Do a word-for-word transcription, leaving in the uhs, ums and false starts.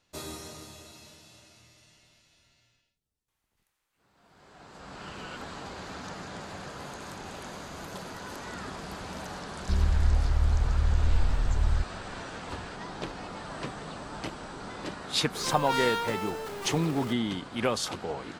십삼억의 대륙 중국이 일어서고 있다.